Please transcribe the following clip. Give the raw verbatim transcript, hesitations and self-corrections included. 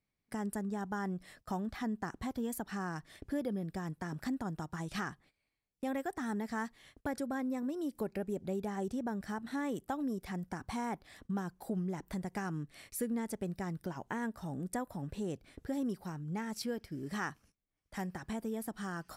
การจรรยาบรรณของทันตแพทยสภาเพื่อดำเนินการตามขั้นตอนต่อไปค่ะอย่างไรก็ตามนะคะปัจจุบันยังไม่มีกฎระเบียบใดๆที่บังคับให้ต้องมีทันตแพทย์มาคุมแลบทันตกรรมซึ่งน่าจะเป็นการกล่าวอ้างของเจ้าของเพจเพื่อให้มีความน่าเชื่อถือค่ะทันตแพทยสภา